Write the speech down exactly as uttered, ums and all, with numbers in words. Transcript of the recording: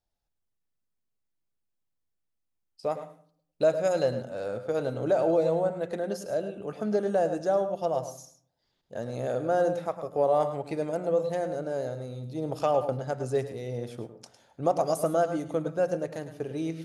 صح. لا فعلا، آه، فعلا. ولا هو هو إن كنا نسأل والحمد لله إذا جاوبوا خلاص، يعني آه، ما نتحقق وراهم وكذا. مع إنه بعض الأحيان أنا يعني يجيني مخاوف إن هذا زيت إيش، و- المطعم أصلا ما في يكون، بالذات إنه كان في الريف.